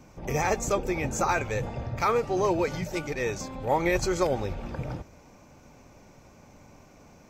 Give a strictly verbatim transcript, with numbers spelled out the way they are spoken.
It had something inside of it. Comment below what you think it is. Wrong answers only.